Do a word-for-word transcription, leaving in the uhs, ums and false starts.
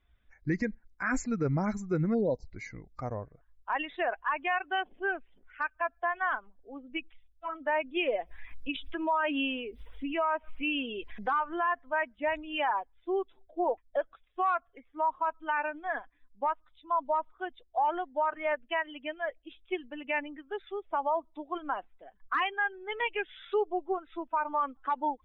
lekin aslida mag'zida nima yotibdi shu qarorda? Alisher, agarda siz haqiqatan ham O'zbekistondagi ijtimoiy, siyosiy, davlat va jamiyat, sud, huquq, iqtisod islohotlarini bosqichma-bosqich olib borayotganligini izchil bilganingizda shu savol tug'ilmasdi. Aynan nimaga shu bugun shu farmon qabul